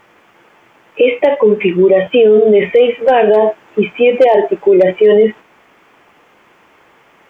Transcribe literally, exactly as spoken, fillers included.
Esta configuración de seis barras y siete articulaciones